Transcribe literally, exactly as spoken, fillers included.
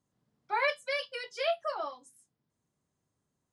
Birds make you jiggles.